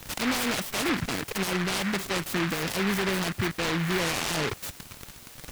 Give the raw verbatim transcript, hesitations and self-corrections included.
And then funny part, and I love the fourteen day, I usually have people deal out